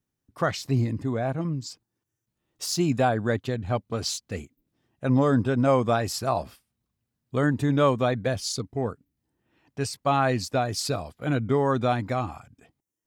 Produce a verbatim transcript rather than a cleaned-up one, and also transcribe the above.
crush thee into atoms? See thy wretched, helpless state, and learn to know thyself. Learn to know thy best support. Despise thyself and adore thy God.